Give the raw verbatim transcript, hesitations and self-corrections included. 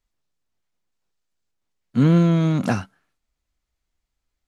うーん、あ、